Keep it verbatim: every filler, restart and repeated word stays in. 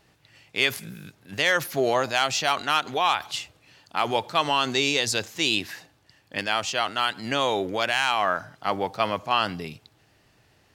If therefore thou shalt not watch, I will come on thee as a thief, and thou shalt not know what hour I will come upon thee.